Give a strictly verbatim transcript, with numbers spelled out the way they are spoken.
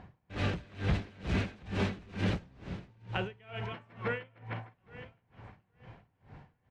How's it going, guys?